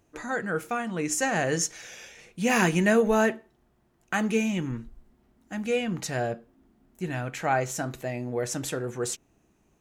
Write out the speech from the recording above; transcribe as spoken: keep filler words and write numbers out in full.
partner finally says, yeah, you know what? I'm game. I'm game to, you know, try something where some sort of restriction